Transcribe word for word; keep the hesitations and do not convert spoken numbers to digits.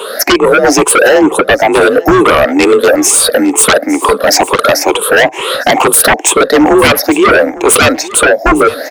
gegen homosexuellen Propaganda in Ungarn nehmen wir uns im zweiten Podcast heute vor. Ein Kurztakt mit dem Ungarns Regierung das Land zur Homo